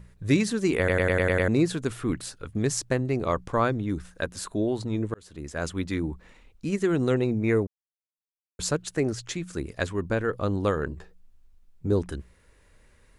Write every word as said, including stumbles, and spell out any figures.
These are the air and these are the fruits of misspending our prime youth at the schools and universities as we do, either in learning mere such things chiefly as were better unlearned. Milton.